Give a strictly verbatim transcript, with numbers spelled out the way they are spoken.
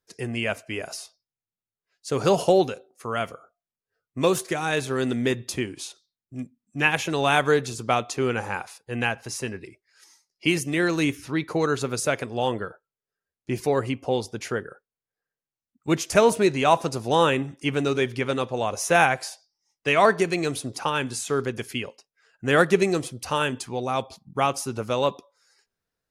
in the F B S. So he'll hold it forever. Most guys are in the mid twos. N- national average is about two and a half in that vicinity. He's nearly three quarters of a second longer before he pulls the trigger, which tells me the offensive line, even though they've given up a lot of sacks, they are giving him some time to survey the field. And they are giving him some time to allow routes to develop